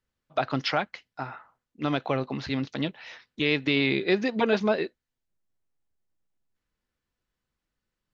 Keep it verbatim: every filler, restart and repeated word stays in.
Back on Track. Ah, no me acuerdo cómo se llama en español. Y es de, es de, bueno, es más,